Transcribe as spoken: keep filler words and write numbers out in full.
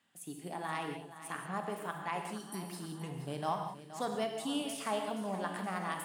สีคืออะไรสามารถไปฟังได้ที่ อี พี หนึ่งเลยเนาะส่วนเว็บที่ใช้คำนวณลัคนาราศี